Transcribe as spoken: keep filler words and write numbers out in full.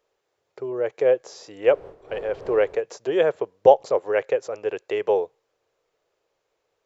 Two rackets, yup, I have two rackets. Do you have a box of rackets under the table?